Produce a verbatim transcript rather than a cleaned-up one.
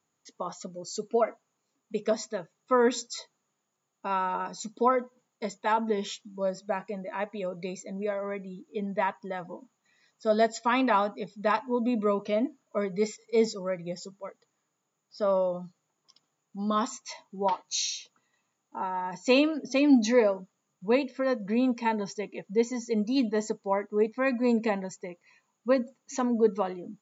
possible support, because the first uh, support established was back in the I P O days, and we are already in that level. So let's find out if that will be broken or this is already a support. So must watch. Uh, same same drill. Wait for that green candlestick. If this is indeed the support, wait for a green candlestick with some good volume.